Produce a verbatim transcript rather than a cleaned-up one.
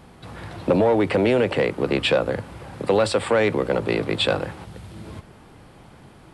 The more we communicate with each other, the less afraid we're going to be of each other.